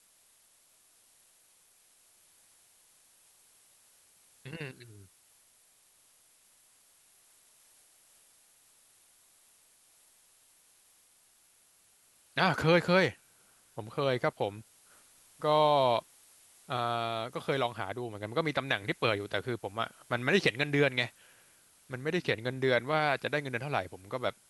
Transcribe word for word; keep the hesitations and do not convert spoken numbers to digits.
อืม ๆ อ่าเคยเคยผมเคยครับผมก็อ่าก็เคยลองหาดูเหมือนกันมันก็มีตำแหน่งที่เปิดอยู่แต่คือผมอ่ะมันไม่ได้เขียนเงินเดือนไงมันไม่ได้เขียนเงินเดือนว่าจะได้เงินเดือนเท่าไหร่ผมก็แบบ